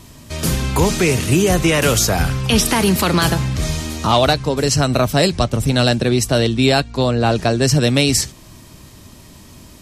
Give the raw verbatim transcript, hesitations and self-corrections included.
COPE Ría de Arosa. Estar informado. Ahora Cobre San Rafael patrocina la entrevista del día con la alcaldesa de Meis.